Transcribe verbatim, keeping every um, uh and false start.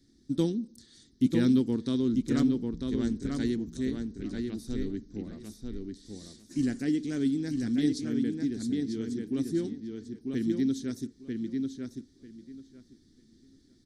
y quedando cortado el tramo que va entre calle Burqué y calle Plaza de Obispo Grau. Y la calle Clavellinas también se va a invertir en sentido de circulación, permitiéndose la circulación